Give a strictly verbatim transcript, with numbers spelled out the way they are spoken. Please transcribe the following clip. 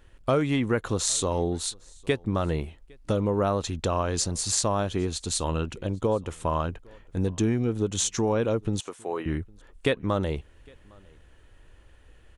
O ye reckless souls, get money, though morality dies and society is dishonored and God defied, and the doom of the destroyed opens before you. Get money.